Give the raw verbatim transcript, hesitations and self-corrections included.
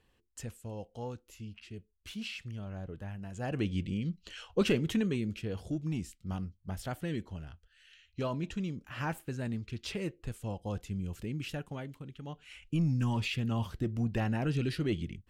اتفاقاتی که پیش میاره رو در نظر بگیریم، اوکی میتونیم بگیم که خوب نیست، من مصرف نمی کنم، یا میتونیم حرف بزنیم که چه اتفاقاتی میفته. این بیشتر کمک میکنه که ما این ناشناخته بودنه رو جلوشو بگیریم.